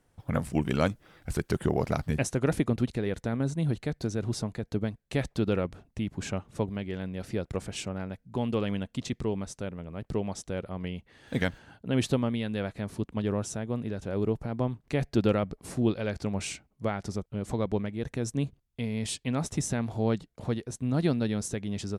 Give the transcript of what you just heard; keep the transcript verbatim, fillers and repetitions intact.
hanem full villany. Ez egy tök jó volt látni. Ezt a grafikont úgy kell értelmezni, hogy kétezer-huszonkettőben kettő darab típusa fog megjelenni a Fiat Professionalnek. Gondolom, mint a kicsi ProMaster, meg a nagy ProMaster, ami igen. Nem is tudom, milyen neveken fut Magyarországon, illetve Európában. Kettő darab full elektromos változat fog abból megérkezni, és én azt hiszem, hogy, hogy ez nagyon-nagyon szegényes ez a